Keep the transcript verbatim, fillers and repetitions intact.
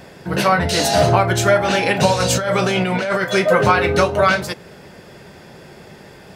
Retarded kids arbitrarily, involuntarily, numerically providing dope rhymes.